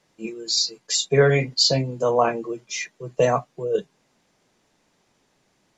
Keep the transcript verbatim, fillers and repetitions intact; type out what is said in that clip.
He was experiencing the language without words.